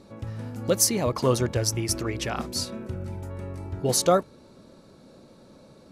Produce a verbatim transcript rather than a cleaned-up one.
Let's see how a closer does these three jobs. We'll start